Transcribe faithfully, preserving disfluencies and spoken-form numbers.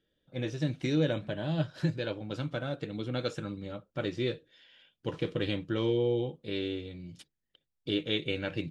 En ese sentido de la empanada, de la famosa empanada, tenemos una gastronomía parecida. Porque, por ejemplo, en, eh, eh, en Argentina